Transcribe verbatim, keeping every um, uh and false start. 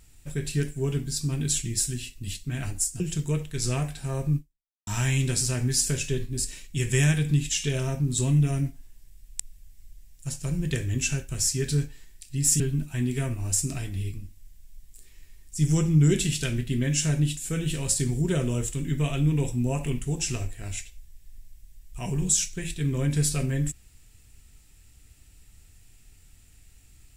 interpretiert wurde, bis man es schließlich nicht mehr ernst nahm. Sollte Gott gesagt haben, nein, das ist ein Missverständnis, ihr werdet nicht sterben, sondern was dann mit der Menschheit passierte, ließ sie einigermaßen einhegen. Sie wurden nötig, damit die Menschheit nicht völlig aus dem Ruder läuft und überall nur noch Mord und Totschlag herrscht. Paulus spricht im Neuen Testament